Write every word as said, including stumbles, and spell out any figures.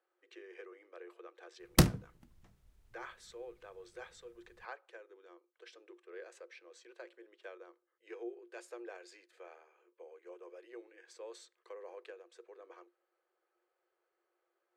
که هروئین برای خودم تزریق می‌کردم. ده سال دوازده سال بود که ترک کرده بودم، داشتم دکترای عصب شناسی رو تکمیل می‌کردم. یهو دستم لرزید و با یادآوری اون احساس کارو رها کردم، سپردم به هم.